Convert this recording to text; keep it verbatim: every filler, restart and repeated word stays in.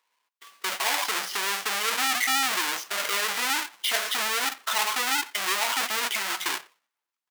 It also serves the neighboring communities of Airdrie, Chestermere, Cochrane, and Lochaber County.